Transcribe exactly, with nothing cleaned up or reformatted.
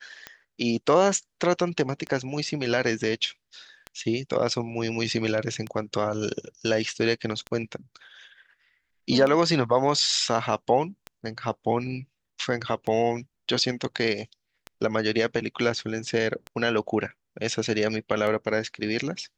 y todas tratan temáticas muy similares, de hecho. Sí, todas son muy, muy similares en cuanto a la historia que nos cuentan. Y ya luego si nos vamos a Japón, en Japón, fue en Japón, yo siento que la mayoría de películas suelen ser una locura. Esa sería mi palabra para describirlas.